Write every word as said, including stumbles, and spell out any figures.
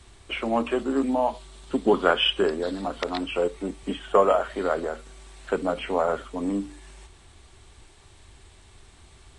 شما که ببینید ما تو گذشته، یعنی مثلا شاید تو بیست سال اخیر اگر خدمت شما عرض کنیم،